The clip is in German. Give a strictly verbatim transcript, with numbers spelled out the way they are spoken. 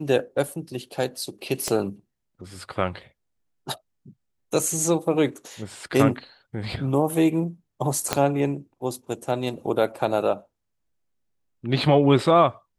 der Öffentlichkeit zu kitzeln. Das ist krank. Das ist so verrückt. Das ist krank. In Norwegen, Australien, Großbritannien oder Kanada. Nicht mal U S A.